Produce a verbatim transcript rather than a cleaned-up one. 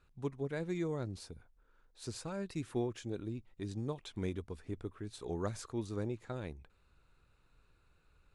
But whatever your answer, society fortunately is not made up of hypocrites or rascals of any kind.